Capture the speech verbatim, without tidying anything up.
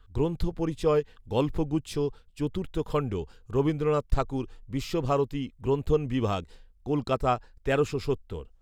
গ্রন্থপরিচয় গল্পগুচ্ছ চতুর্থ খণ্ড রবীন্দ্রনাথ ঠাকুর বিশ্বভারতী গ্রন্থণ বিভাগ কলকাতা তেরোশো সত্তর